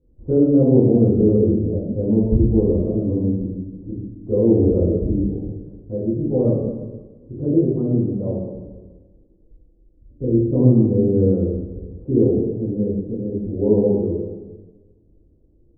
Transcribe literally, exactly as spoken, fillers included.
certain level of vulnerability that, that most people are like unwilling to, to go with other people. Right? These people are, because they define themselves based on their skills in this in this world of